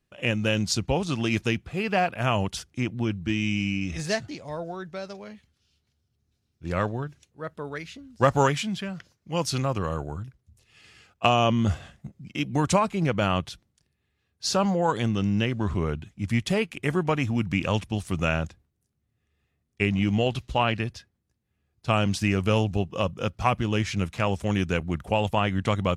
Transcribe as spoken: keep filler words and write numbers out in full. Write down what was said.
And then supposedly if they pay that out, it would be... Is that the R word, by the way? The R word? Reparations? Reparations, yeah. Well, it's another R word. Um, it, we're talking about somewhere in the neighborhood. If you take everybody who would be eligible for that and you multiplied it times the available uh, population of California that would qualify, you're talking about